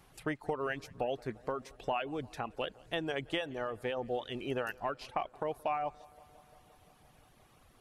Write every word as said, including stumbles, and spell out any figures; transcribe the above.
three-quarter inch Baltic birch plywood template. And again, they're available in either an archtop profile